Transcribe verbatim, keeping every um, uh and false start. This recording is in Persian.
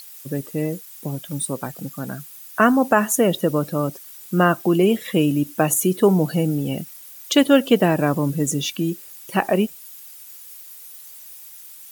رابطه باهاتون صحبت میکنم. اما بحث ارتباطات مقوله خیلی بسیط و مهمیه. چطور که در روانپزشکی تعریف